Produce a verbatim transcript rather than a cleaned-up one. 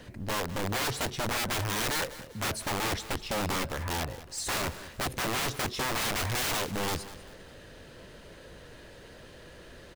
the, the worst that you've ever had it, that's the worst that you've ever had it. So if the worst that you've ever had it was